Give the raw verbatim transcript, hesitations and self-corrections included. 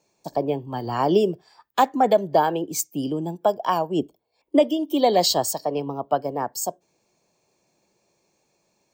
Sa kanyang malalim at madamdaming estilo ng pag-awit, naging kilala siya sa kanyang mga pagganap sa